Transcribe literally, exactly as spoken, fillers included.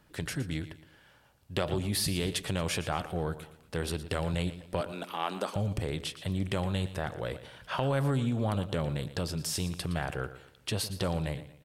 contribute, W C H Kenosha dot org. There's a donate button on the homepage, and you donate that way. However you want to donate doesn't seem to matter. Just donate.